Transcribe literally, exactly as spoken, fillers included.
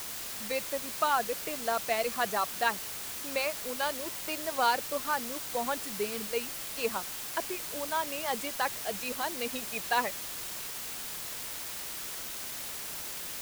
ਵਿੱਤ ਵਿਭਾਗ ਢਿੱਲਾ ਪੈ ਰਿਹਾ ਜਾਪਦਾ ਹੈ। ਮੈਂ ਉਨ੍ਹਾਂ ਨੂੰ ਤਿੰਨ ਵਾਰ ਤੁਹਾਨੂੰ ਪਹੁੰਚ ਦੇਣ ਲਈ ਕਿਹਾ ਅਤੇ ਉਨ੍ਹਾਂ ਨੇ ਅਜੇ ਤੱਕ ਅਜਿਹਾ ਨਹੀਂ ਕੀਤਾ ਹੈ।